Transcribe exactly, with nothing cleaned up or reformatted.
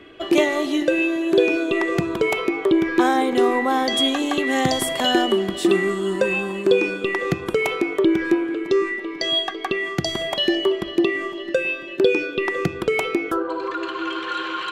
Look at you, I know my dream has come true.